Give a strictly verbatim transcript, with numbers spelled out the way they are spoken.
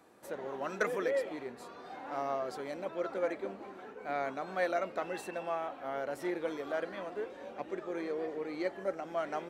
Sir ஒரு wonderful experience. So என்னை பொறுத்த வரைக்கும் நம்ம எல்லாரும் தமிழ் சினிமா ரசிகர்கள் எல்லாருமே வந்து அப்படி ஒரு ஒரு இயக்குனர் நம்ம நம்